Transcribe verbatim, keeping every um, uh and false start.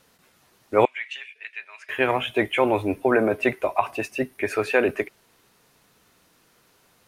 Leur objectif était d'inscrire l'architecture dans une problématique tant artistique que sociale et technique.